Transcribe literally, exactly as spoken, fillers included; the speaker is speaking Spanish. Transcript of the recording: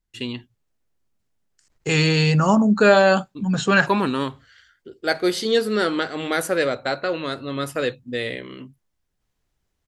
coxinha. Eh, no, nunca, no me suena. ¿Cómo no? La coxinha es una ma- masa de batata, una, una masa de, de,